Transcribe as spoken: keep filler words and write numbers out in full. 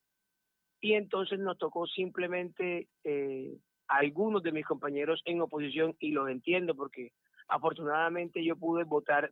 Y entonces nos tocó simplemente eh, a algunos de mis compañeros en oposición, y los entiendo porque afortunadamente yo pude votar